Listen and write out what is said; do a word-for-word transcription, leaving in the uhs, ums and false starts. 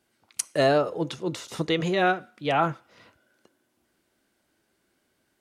Äh, und, und von dem her, ja,